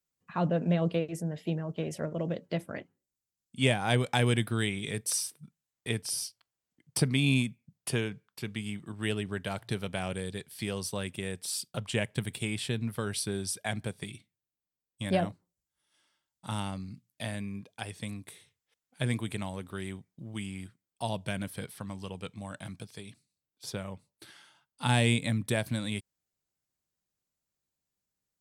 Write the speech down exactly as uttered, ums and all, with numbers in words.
how the male gaze and the female gaze are a little bit different. Yeah, I, w- I would agree. It's, it's to me, to, to be really reductive about it, it feels like it's objectification versus empathy, you know? Yeah. Um, and I think, I think we can all agree we all benefit from a little bit more empathy. So I am definitely